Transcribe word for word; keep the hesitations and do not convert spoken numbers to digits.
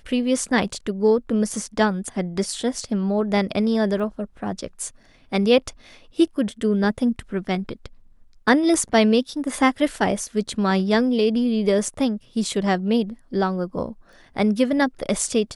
previous night to go to Missus Dunn's had distressed him more than any other of her projects, and yet he could do nothing to prevent it, unless by making the sacrifice which my young lady readers think he should have made long ago, and given up the estate